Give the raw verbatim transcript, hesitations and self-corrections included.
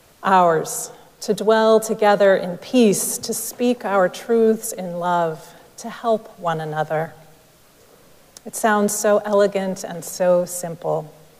Ours, to dwell together in peace, to speak our truths in love, to help one another. It sounds so elegant and so simple,